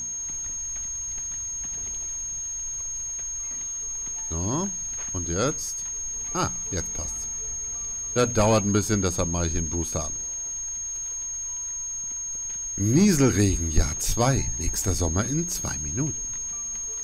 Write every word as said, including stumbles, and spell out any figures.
So, und jetzt? Ah, jetzt passt's. Das dauert ein bisschen, deshalb mache ich den Booster an. Nieselregen, Jahr zwei. Nächster Sommer in zwei Minuten.